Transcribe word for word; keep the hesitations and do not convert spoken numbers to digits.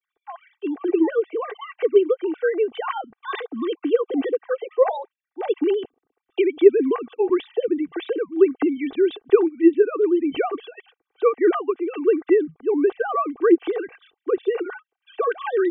including those who are actively looking for a new job but might be open to the perfect role, like me. In a given month, over seventy percent of LinkedIn users don't visit other leading job sites. So if you're not looking on LinkedIn, you'll miss out on great candidates like Sandra. Start hiring